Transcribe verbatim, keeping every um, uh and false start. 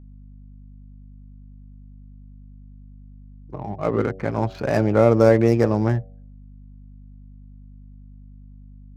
No, ah, pero es que no sé, a mí la verdad que que no me,